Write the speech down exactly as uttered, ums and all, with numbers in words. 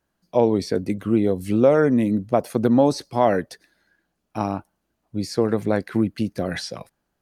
always a degree of learning, but for the most part, uh, we sort of like repeat ourselves.